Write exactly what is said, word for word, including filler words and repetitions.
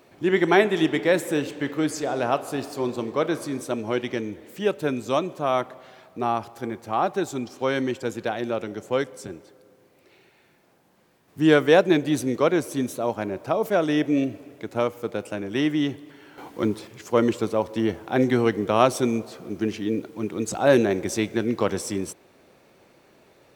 Liebe Gemeinde, liebe Gäste, ich begrüße Sie alle herzlich zu unserem Gottesdienst am heutigen vierten Sonntag nach Trinitatis und freue mich, dass Sie der Einladung gefolgt sind. Wir werden in diesem Gottesdienst auch eine Taufe erleben. Getauft wird der kleine Levi und ich freue mich, dass auch die Angehörigen da sind und wünsche Ihnen und uns allen einen gesegneten Gottesdienst.